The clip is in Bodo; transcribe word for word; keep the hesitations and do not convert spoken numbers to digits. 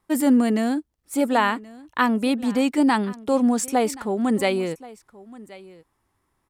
गोजोन मोनो जेब्ला आं बे बिदै गोनां तरमुज स्लाइसखौ मोनजायो।